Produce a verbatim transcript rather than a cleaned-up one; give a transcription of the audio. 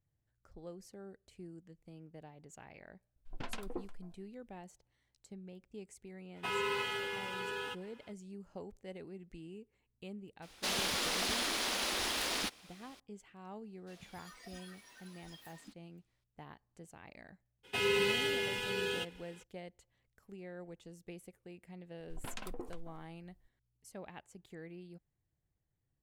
closer to the thing that I desire. So if you can do your best to make the experience as good as you hope that it would be in the upgraded version, that is how you're attracting and manifesting that desire. And the other thing we did was get clear, which is basically kind of a skip the line. So at security, you